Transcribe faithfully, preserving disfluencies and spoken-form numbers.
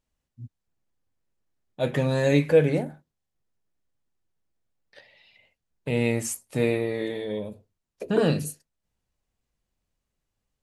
¿A qué me dedicaría? Este... hmm,